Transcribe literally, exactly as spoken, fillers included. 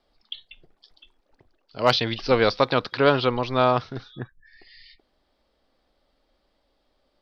A właśnie, widzowie, ostatnio odkryłem, że można